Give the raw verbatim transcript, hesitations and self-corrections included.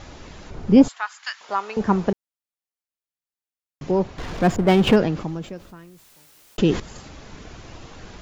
This trusted plumbing company both residential and commercial clients for decades.